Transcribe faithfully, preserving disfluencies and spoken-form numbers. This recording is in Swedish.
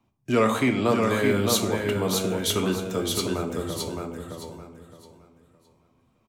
Göra skillnad, Göra skillnad det är svårt, det är man är så liten som människa.